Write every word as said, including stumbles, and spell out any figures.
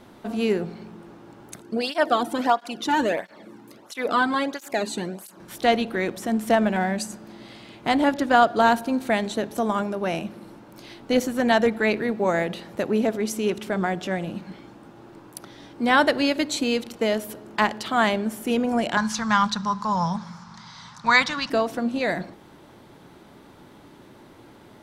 of you. We have also helped each other through online discussions, study groups, and seminars, and have developed lasting friendships along the way. This is another great reward that we have received from our journey. Now that we have achieved this, at times, seemingly unsurmountable goal, where do we go from here?